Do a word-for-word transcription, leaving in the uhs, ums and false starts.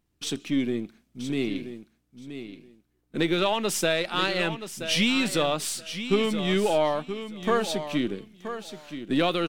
persecuting me. me. And he goes on to say, I am Jesus whom you are persecuting. The other